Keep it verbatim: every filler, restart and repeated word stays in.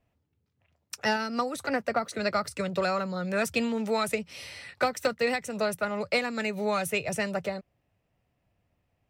Ää, mä uskon, että kaksituhattakaksikymmentä tulee olemaan myöskin mun vuosi. kaksituhattayhdeksäntoista on ollut elämäni vuosi ja sen takia